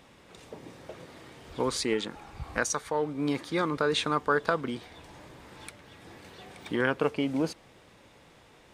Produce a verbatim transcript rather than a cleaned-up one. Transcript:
Ou seja, essa folguinha aqui, ó, não tá deixando a porta abrir. E eu já troquei duas